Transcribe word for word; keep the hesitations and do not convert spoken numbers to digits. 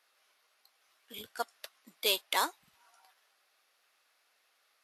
look up data,